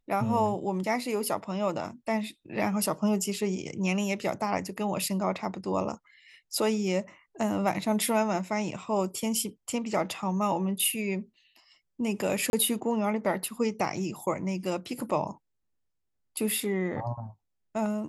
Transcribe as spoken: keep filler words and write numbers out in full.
然后嗯我们家是有小朋友的，但是然后小朋友其实也年龄也比较大了，就跟我身高差不多了，所以嗯、呃晚上吃完晚饭以后，天气天比较长嘛，我们去那个社区公园里边儿就会打一会儿那个 pickleball，就是哦嗯、